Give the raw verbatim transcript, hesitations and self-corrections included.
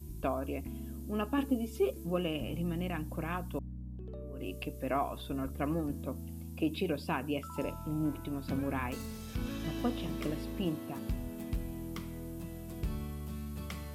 storie. Una parte di sé vuole rimanere ancorato a valori che però sono al tramonto, che Ichiro sa di essere un ultimo samurai, ma poi c'è anche la spinta